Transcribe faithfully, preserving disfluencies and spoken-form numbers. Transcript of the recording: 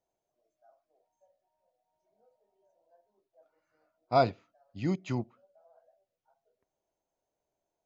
альф ютуб